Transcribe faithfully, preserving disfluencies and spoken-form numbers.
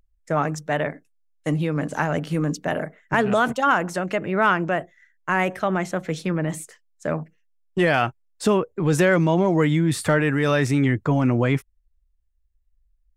dogs better than humans. I like humans better. Yeah. I love dogs, don't get me wrong, but I call myself a humanist. So yeah. So was there a moment where you started realizing you're going away